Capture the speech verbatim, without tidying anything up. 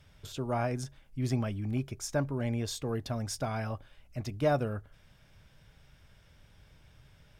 rides using my unique extemporaneous storytelling style, and together